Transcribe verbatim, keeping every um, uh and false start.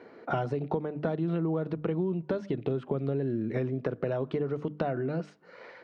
hacen comentarios en lugar de preguntas, y entonces cuando el, el interpelado quiere refutarlas,